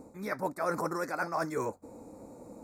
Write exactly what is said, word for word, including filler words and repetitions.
เนี่ยพวกโจรคนรวยกำลังนอนอยู่